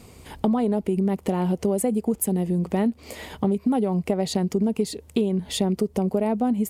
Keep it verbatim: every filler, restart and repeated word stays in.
A mai napig megtalálható az egyik utcanevünkben, amit nagyon kevesen tudnak, és én sem tudtam korábban, hisz